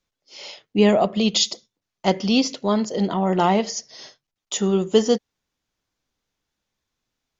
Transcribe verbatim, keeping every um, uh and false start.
We are obliged, at least once in our lives, to visit